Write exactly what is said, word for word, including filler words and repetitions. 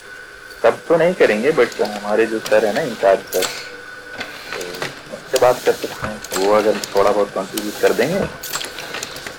तब तो नहीं करेंगे, बट हमारे जो सर है ना इंचार्ज सर, तो उससे बात कर सकते हैं, वो अगर थोड़ा बहुत कंट्रीब्यूट कर देंगे